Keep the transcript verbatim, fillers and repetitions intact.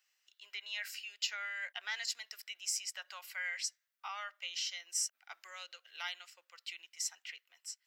in the near future, a management of the disease that offers our patients a broad line of opportunities and treatments.